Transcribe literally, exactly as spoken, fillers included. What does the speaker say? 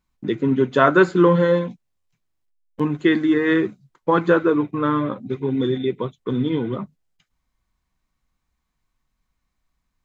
लेकिन जो ज्यादा स्लो हैं उनके लिए बहुत ज्यादा रुकना देखो मेरे लिए पॉसिबल नहीं होगा।